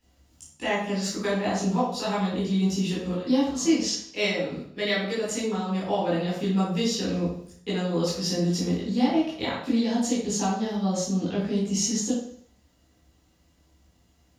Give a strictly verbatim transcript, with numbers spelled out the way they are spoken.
Der kan det sgu godt være sådan, hvor så har man ikke lige en t-shirt på det. Ja, præcis. Øhm, men jeg begyndte at tænke meget mere over, hvordan jeg filmer, hvis jeg nu ender med at skulle sende det til mig. Ja, ikke? Ja. Fordi jeg havde tænkt det samme. Jeg havde været sådan, okay, de sidste